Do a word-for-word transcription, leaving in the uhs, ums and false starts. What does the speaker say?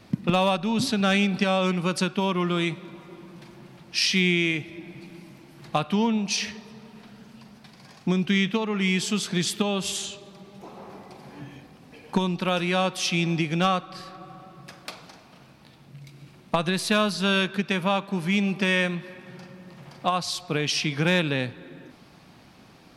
L-au adus înaintea învățătorului și atunci Mântuitorul Iisus Hristos, contrariat și indignat, adresează câteva cuvinte aspre și grele.